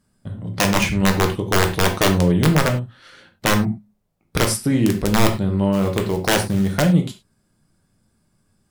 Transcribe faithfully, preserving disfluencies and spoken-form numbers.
Там очень много вот какого-то локального юмора. Там простые, понятные, но от этого классные механики.